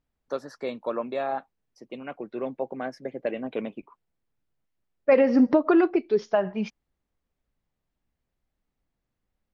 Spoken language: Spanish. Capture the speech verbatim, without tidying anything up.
Entonces que en Colombia se tiene una cultura un poco más vegetariana que en México. Pero es un poco lo que tú estás diciendo.